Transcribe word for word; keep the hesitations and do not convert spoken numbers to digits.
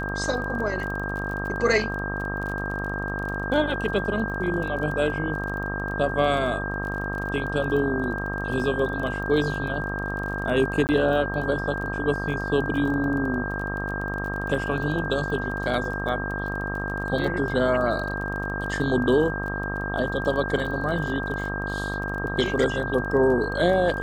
sabe como é, né? E por aí. Cara, aqui tá tranquilo. Na verdade, tava tentando resolver algumas coisas, né? Aí eu queria conversar contigo, assim, sobre o... questão de mudança de casa, sabe? Como uhum. tu já te mudou, aí então eu tava querendo mais dicas. Porque, por exemplo, eu tô... É,